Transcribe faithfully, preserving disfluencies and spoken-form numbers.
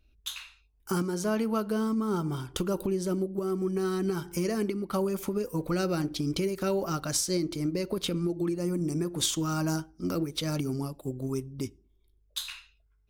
Amazaalibwa ga maama tugakuliza mu gwa munaana era ndi mukaweefube okulaba nti nterekawo akasente mbeeko kye mmugulirayo nneme kuswala nga bwe kyali omwaka oguwedde.